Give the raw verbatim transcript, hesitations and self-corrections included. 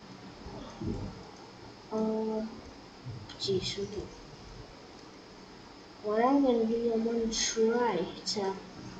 Uh, geez, okay. What I'm gonna do, I'm gonna try to